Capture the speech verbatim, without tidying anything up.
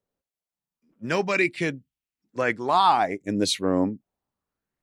nobody could like lie in this room